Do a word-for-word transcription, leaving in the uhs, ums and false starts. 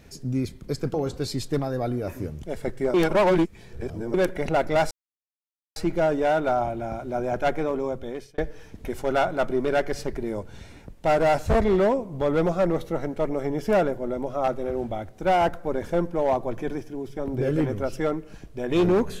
este, este sistema de validación. Efectivamente. Y Rogoli, eh, que es la clásica ya, la, la, la de ataque W P S, que fue la, la primera que se creó. Para hacerlo, volvemos a nuestros entornos iniciales, volvemos a tener un backtrack, por ejemplo, o a cualquier distribución de, de penetración Linux. de Linux.